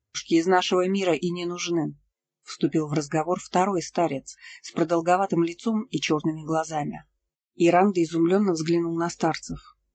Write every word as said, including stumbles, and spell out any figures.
Девушки из нашего мира и не нужны», — вступил в разговор второй старец с продолговатым лицом и черными глазами. Иранда изумленно взглянул на старцев.